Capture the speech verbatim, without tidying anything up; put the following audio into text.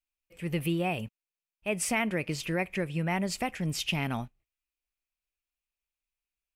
through the V A. Ed Sandrick is director of Humana's Veterans Channel.